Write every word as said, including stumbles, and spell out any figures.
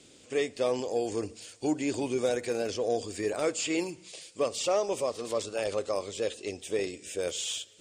spreekt dan over hoe die goede werken er zo ongeveer uitzien. Want samenvattend was het eigenlijk al gezegd in twee vers